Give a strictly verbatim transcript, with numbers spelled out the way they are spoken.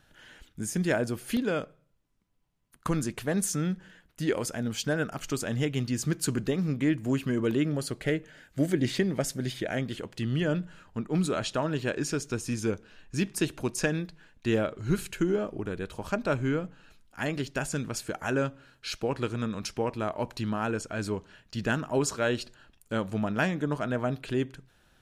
Es sind ja also viele Konsequenzen, die aus einem schnellen Abschluss einhergehen, die es mit zu bedenken gilt, wo ich mir überlegen muss, okay, wo will ich hin, was will ich hier eigentlich optimieren? Und umso erstaunlicher ist es, dass diese siebzig Prozent der Hüfthöhe oder der Trochanterhöhe eigentlich das sind, was für alle Sportlerinnen und Sportler optimal ist, also die dann ausreicht, äh, wo man lange genug an der Wand klebt,